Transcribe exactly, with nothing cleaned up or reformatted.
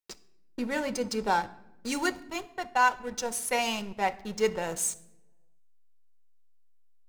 He really did do that. You would think that that were just saying that he did this.